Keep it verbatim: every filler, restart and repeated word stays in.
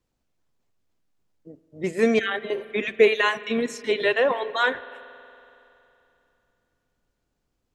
Bizim yani gülüp eğlendiğimiz şeylere onlar